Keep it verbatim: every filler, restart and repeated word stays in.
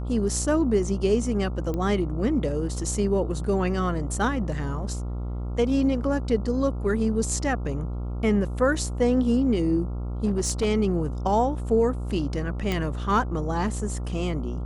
He was so busy gazing up at the lighted windows to see what was going on inside the house that he neglected to look where he was stepping, and the first thing he knew, he was standing with all four feet in a pan of hot molasses candy.